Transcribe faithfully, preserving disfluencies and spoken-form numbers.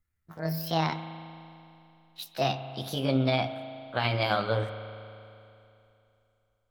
Rusya işte iki günde Ukrayna'ya olur.